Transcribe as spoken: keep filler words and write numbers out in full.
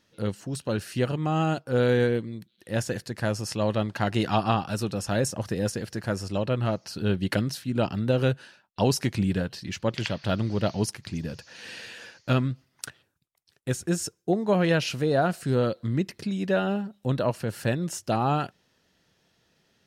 äh, Fußballfirma äh, erster F C Kaiserslautern K G A A. Also das heißt, auch der erste F C Kaiserslautern hat äh, wie ganz viele andere ausgegliedert. Die sportliche Abteilung wurde ausgegliedert. Ähm, es ist ungeheuer schwer für Mitglieder und auch für Fans da